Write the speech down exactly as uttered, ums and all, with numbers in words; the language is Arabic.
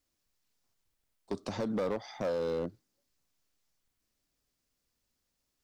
كنت احب اروح آه،